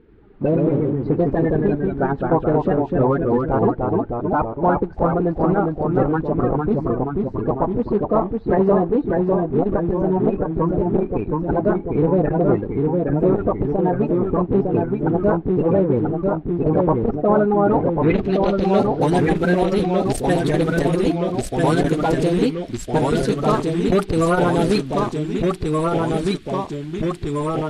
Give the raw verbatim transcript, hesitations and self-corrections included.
Second తరగతి transportation provide చేస్తారు. Top క్వాలిటీకి సంబంధించిన జర్మన్ చెప్పండి. ఇక పంపిస్ యొక్క ప్రైస్ అనేది ప్రైస్ అనేది అనగా ఇరవై రెండు వేలు ఇరవై రెండు వేలు పంపిస్ అనేది ట్వంటీ అనగా ఇరవై వేలు అనగా ఇక పంపిస్ కావాలన్న వారు ఓనర్ నెంబర్ అనేది డిస్ప్లే చేయడం జరిగింది. ఓనర్ కాల్ చేయండి. పంపిస్ యొక్క పూర్తి వివరాలు అనేది పూర్తి వివరాలు అనేది పూర్తి వివరాలు